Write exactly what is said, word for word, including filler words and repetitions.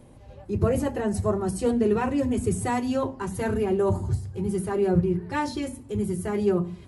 Y por esa transformación del barrio es necesario hacer realojos, es necesario abrir calles, es necesario